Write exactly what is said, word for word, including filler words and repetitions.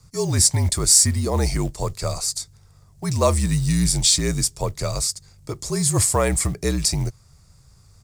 You're listening to a City on a Hill podcast. We'd love you to use and share this podcast, but please refrain from editing the